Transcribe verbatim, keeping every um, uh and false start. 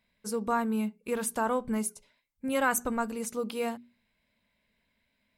зубами и расторопность не раз помогли слуге